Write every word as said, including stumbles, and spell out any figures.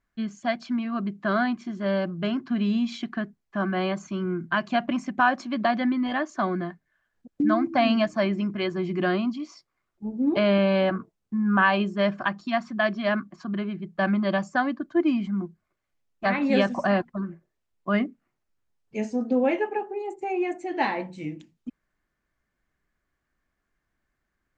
e sete mil habitantes, é bem turística também, assim. Aqui a principal atividade é a mineração, né? Não tem Hum, essas empresas grandes, uhum. é, mas é, aqui a cidade é, sobrevive da mineração e do turismo. E Ai, aqui eu é, sou, é- Oi? eu sou doida para conhecer aí a cidade.